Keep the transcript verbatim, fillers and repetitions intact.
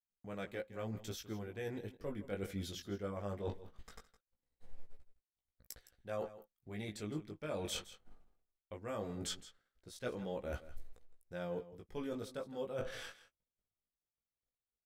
when I get round to screwing it in, it's probably better if you use a screwdriver handle. Now, we need to loop the belt around the stepper motor. Now, the pulley on the stepper motor,